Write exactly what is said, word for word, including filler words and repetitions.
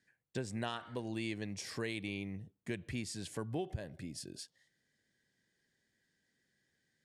does not believe in trading good pieces for bullpen pieces.